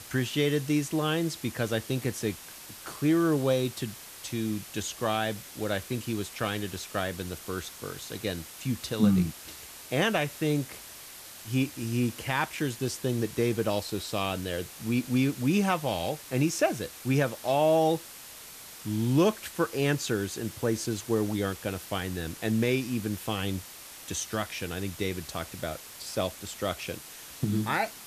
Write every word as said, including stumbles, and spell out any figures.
appreciated these lines because I think it's a clearer way to to describe what I think he was trying to describe in the first verse. Again, futility. Mm. And I think he he captures this thing that David also saw in there. We we we have all, and he says it, we have all looked for answers in places where we aren't going to find them, and may even find destruction. I think David talked about self-destruction. Mm-hmm. I